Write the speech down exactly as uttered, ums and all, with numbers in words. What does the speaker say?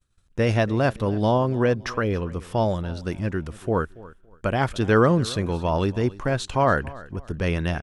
They had left a long red trail of the fallen as they entered the fort, but after their own single volley they pressed hard with the bayonet.